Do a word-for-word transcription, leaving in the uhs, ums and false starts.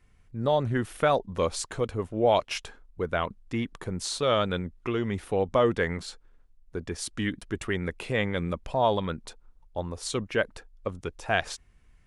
None who felt thus could have watched, without deep concern and gloomy forebodings, the dispute between the king and the Parliament on the subject of the test.